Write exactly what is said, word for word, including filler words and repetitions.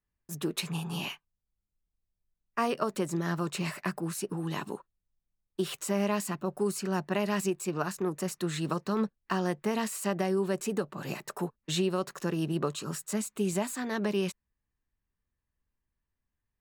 Zdučnenie. Aj otec má v očiach akúsi úľavu. Ich dcéra sa pokúsila preraziť si vlastnú cestu životom, ale teraz sa dajú veci do poriadku. Život, ktorý vybočil z cesty, zasa naberie